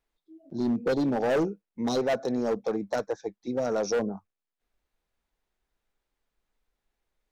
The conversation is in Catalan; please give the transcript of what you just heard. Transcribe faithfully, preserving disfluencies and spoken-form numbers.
L'Imperi Mogol mai va tenir autoritat efectiva a la zona.